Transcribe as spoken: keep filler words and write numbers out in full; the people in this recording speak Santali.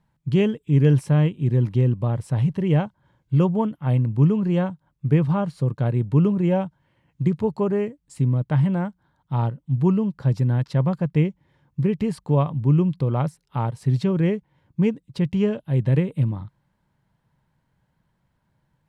ᱜᱮᱞᱤᱨᱟᱹᱞᱥᱟᱭ ᱤᱨᱟᱹᱞᱜᱮᱞ ᱵᱟᱨ ᱥᱟᱹᱦᱤᱛ ᱨᱮᱭᱟᱜ ᱞᱚᱵᱚᱱ ᱟᱭᱤᱱ ᱵᱩᱞᱩᱝ ᱨᱮᱭᱟᱜ ᱵᱮᱵᱷᱟᱨ ᱥᱚᱨᱠᱟᱨᱤ ᱵᱩᱞᱩᱝ ᱨᱮᱭᱟᱜ ᱰᱤᱯᱳ ᱠᱚᱨᱮ ᱥᱤᱢᱟᱹ ᱛᱟᱦᱮᱸᱱᱟ ᱟᱨ ᱵᱩᱞᱩᱝ ᱠᱷᱟᱡᱱᱟ ᱪᱟᱵᱟ ᱠᱟᱛᱮ ᱵᱨᱤᱴᱤᱥ ᱠᱚᱣᱟᱜ ᱵᱩᱞᱩᱝ ᱛᱚᱞᱟᱥ ᱟᱨ ᱥᱤᱨᱡᱟᱹᱣ ᱨᱮ ᱢᱤᱫᱪᱟᱹᱴᱤᱭᱟᱹ ᱟᱹᱭᱫᱟᱹᱨᱮ ᱮᱢᱟ ᱾